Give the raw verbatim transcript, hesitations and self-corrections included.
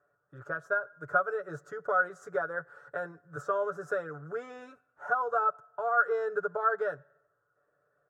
Did you catch that? The covenant is two parties together, and the psalmist is saying, we held up our end of the bargain.